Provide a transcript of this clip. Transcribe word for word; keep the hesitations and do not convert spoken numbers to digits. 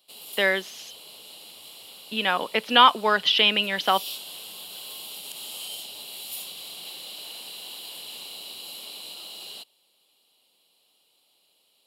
there's, you know, it's not worth shaming yourself.